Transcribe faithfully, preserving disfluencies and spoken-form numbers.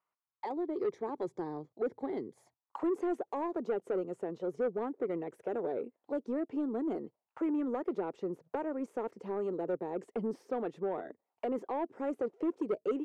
Elevate your travel style with Quince. Quince has all the jet-setting essentials you'll want for your next getaway, like European linen, premium luggage options, buttery soft Italian leather bags, and so much more. And is all priced at fifty to eighty